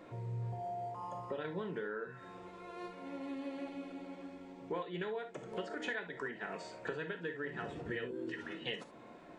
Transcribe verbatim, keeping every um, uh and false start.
But I wonder... Well, you know what? Let's go check out the greenhouse, because I bet the greenhouse will be able to give me a hint